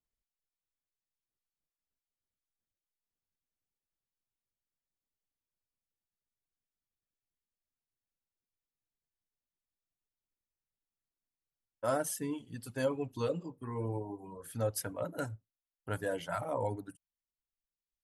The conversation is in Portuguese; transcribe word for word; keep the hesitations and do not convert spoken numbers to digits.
Ah, sim. E tu tem algum plano pro final de semana? Pra viajar ou algo do tipo?